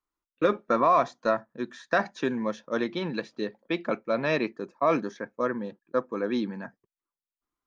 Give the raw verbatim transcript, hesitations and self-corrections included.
Lõppeva aasta üks tähtsündmus oli kindlasti pikalt planeeritud haldusreformi lõpuleviimine.